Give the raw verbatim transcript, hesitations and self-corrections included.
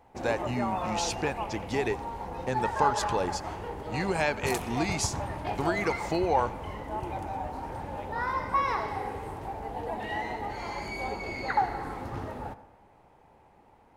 that you, you spent to get it in the first place. You have at least three to four